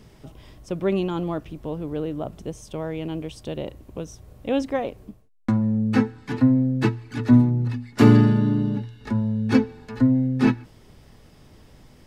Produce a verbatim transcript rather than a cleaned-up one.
So bringing on more people who really loved this story and understood it was, it was great.